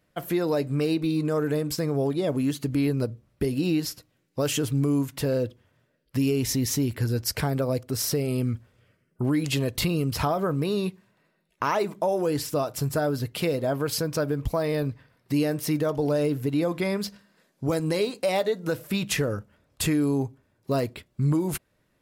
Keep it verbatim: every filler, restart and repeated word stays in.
I feel like maybe Notre Dame's thinking, well, yeah, we used to be in the Big East. Let's just move to the A C C because it's kind of like the same region of teams. However, me, I've always thought since I was a kid, ever since I've been playing the N C double A video games, when they added the feature to like move